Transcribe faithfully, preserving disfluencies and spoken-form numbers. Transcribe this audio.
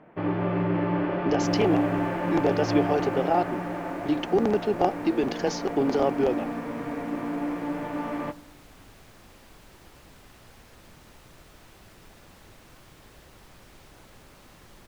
Das Thema, über das wir heute beraten, liegt unmittelbar im Interesse unserer Bürger.